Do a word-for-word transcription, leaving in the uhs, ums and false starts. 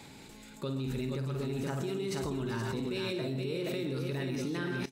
con diferentes organizaciones como la A T P, la I T F, los Grand Slam.